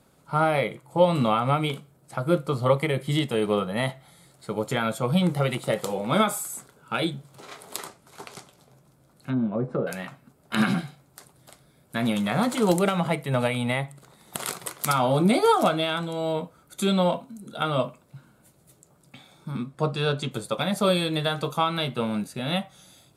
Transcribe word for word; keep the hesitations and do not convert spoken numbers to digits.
はい、コーンの甘み、サクッととろける生地ということでね、ちょっとこちらの商品食べていきたいと思います。はい。うん、美味しそうだね。何より ななじゅうごグラム 入ってるのがいいね。まあ、お値段はね、あのー、普通の、あの、ポテトチップスとかね、そういう値段と変わんないと思うんですけどね。